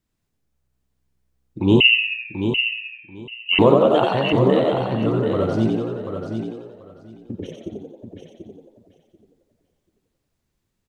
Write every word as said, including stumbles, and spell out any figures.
مين مين مين نيمار بدأ حياته هناك في الدوري البرازيلي.